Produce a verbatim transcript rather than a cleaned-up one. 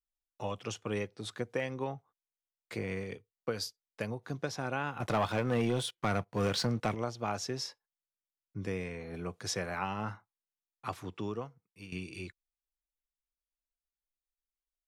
otros proyectos que tengo que pues tengo que empezar a, a trabajar en ellos para poder sentar las bases de lo que será a futuro y, y